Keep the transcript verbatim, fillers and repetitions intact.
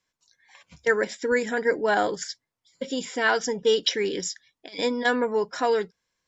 There were three hundred wells, fifty thousand date trees, and innumerable colored